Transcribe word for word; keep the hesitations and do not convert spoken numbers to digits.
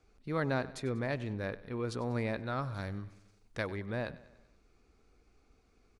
You are not to imagine that it was only at Nauheim that we met.